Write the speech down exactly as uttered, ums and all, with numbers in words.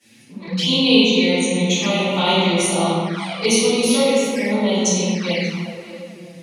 your teenage years and you're trying to find yourself is when you start experimenting with